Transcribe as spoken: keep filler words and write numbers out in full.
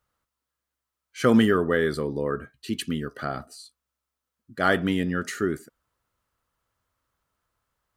Show me your ways, O Lord. Teach me your paths. Guide me in your truth.